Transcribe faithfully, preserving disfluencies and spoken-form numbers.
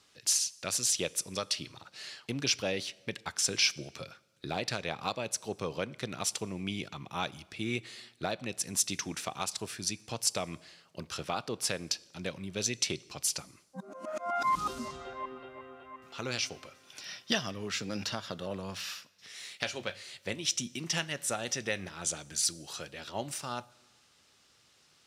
Das ist jetzt unser Thema. Im Gespräch mit Axel Schwope, Leiter der Arbeitsgruppe Röntgenastronomie am A I P, Leibniz-Institut für Astrophysik Potsdam und Privatdozent an der Universität Potsdam. Hallo Herr Schwope. Ja, hallo, schönen guten Tag, Herr Dorloff. Herr Schwope, wenn ich die Internetseite der NASA besuche, der Raumfahrt